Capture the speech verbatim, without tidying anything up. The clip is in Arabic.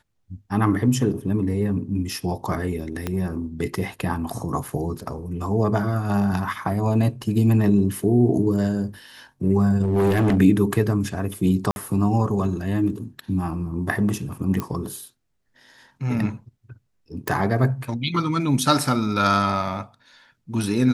انا ما بحبش الافلام اللي هي مش واقعيه، اللي هي بتحكي عن خرافات، او اللي هو بقى حيوانات تيجي من الفوق و... و... ويعمل بايده كده مش عارف يطفي نار ولا يعمل. ما, ما بحبش الافلام دي خالص يعني. امم انت عجبك؟ هم عملوا منه مسلسل، آه، جزئين